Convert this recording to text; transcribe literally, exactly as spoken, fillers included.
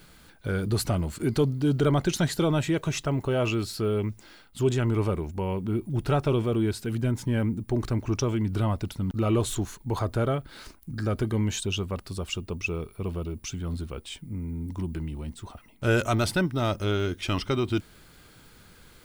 do Stanów. To dramatyczna historia, ona się jakoś tam kojarzy z złodziejami rowerów, bo utrata roweru jest ewidentnie punktem kluczowym i dramatycznym dla losów bohatera. Dlatego myślę, że warto zawsze dobrze rowery przywiązywać grubymi łańcuchami. A następna książka dotyczy